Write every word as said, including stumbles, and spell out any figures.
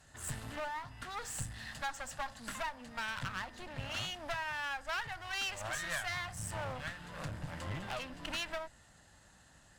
fotos, nossas fotos animais. Ai, que lindas! Olha, Luiz, que Olha. sucesso! É incrível.